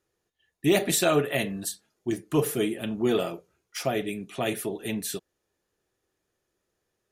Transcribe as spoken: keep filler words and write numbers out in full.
The episode ends with Buffy and Willow trading playful insults.